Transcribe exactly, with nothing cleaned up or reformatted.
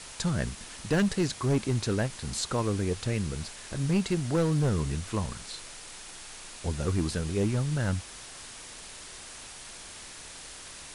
time, Dante's great intellect and scholarly attainments had made him well known in Florence, although he was only a young man.